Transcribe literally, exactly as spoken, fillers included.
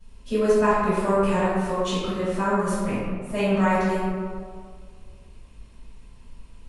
He was back before Karen thought she could have found the spring, saying brightly,